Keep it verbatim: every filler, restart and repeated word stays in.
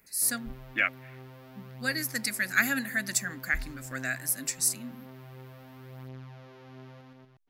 So yeah. What is the difference? I haven't heard the term cracking before. That is interesting.